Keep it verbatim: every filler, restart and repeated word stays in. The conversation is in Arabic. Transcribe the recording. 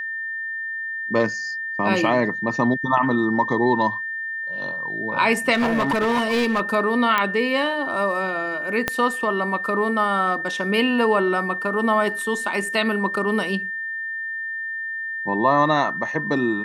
بس فمش ايوه. عارف، مثلا ممكن اعمل مكرونه. آه عايز ومش تعمل عارف. مكرونة ايه؟ مكرونة عادية أو آه، ريد صوص، ولا مكرونة بشاميل، ولا مكرونة وايت صوص؟ عايز تعمل مكرونة ايه؟ والله انا بحب